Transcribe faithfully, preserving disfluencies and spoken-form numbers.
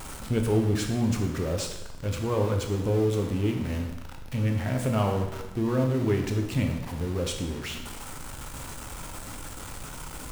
We have always wounds we dressed, as well as with those of the eight men, and in half an hour we were on their way to the camp of the rescuers.